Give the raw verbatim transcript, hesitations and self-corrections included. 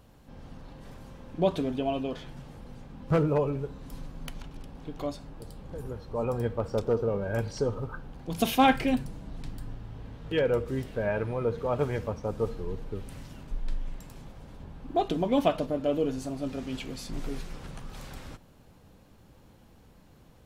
Bot, perdiamo la torre. Oh lol. Che cosa? Lo scollo mi è passato attraverso. What the fuck? Io ero qui fermo, lo scollo mi è passato sotto. Bot, come abbiamo fatto a perdere la torre se stanno sempre a vincere questi? Non capisco.